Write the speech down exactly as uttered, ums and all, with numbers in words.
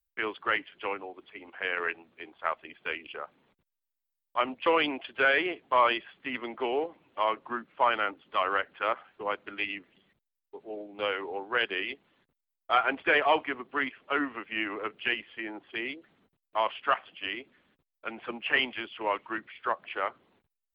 feels great to join all the team here in, in Southeast Asia. I'm joined today by Stephen Gore, our Group Finance Director, who I believe you all know already. Uh, and today I'll give a brief overview of J C and C, our strategy, and some changes to our group structure.